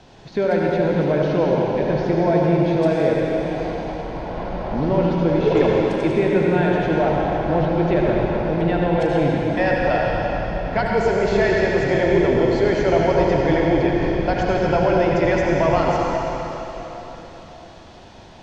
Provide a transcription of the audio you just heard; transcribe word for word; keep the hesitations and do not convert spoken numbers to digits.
Все ради чего-то большого. Это всего один человек. Множество вещей. И ты это знаешь, чувак. Может быть это. У меня новая жизнь. Это. Как вы совмещаете это с Голливудом? Вы все еще работаете в Голливуде. Так что это довольно интересный баланс.